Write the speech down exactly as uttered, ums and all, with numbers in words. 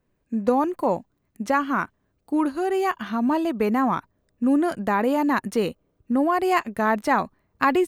ᱫᱚᱱ ᱠᱚ ᱡᱟᱦᱟᱸ ᱠᱩᱲᱦᱟᱹ ᱨᱮᱭᱟᱜ ᱦᱟᱢᱟᱞᱮ ᱵᱮᱱᱟᱣᱟ ᱱᱩᱱᱟᱹᱜ ᱫᱟᱲᱮᱭᱟᱱᱟᱜ ᱡᱮ ᱱᱚᱣᱟ ᱨᱮᱭᱟᱜ ᱜᱟᱨᱡᱟᱣ ᱟᱹᱰᱤ